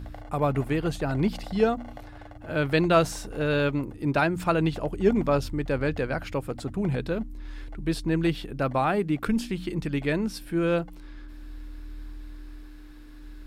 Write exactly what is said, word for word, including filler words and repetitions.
Aber du wärst ja nicht hier, äh, wenn das äh, in deinem Falle nicht auch irgendwas mit der Welt der Werkstoffe zu tun hätte. Du bist nämlich dabei, die künstliche Intelligenz für